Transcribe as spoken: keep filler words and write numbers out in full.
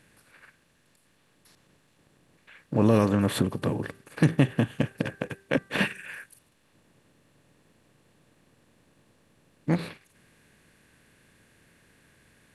والله العظيم نفس اللي كنت اقوله.